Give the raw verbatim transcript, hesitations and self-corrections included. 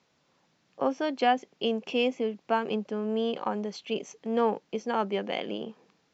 also just in case you bump into me on the streets no it's not A beer belly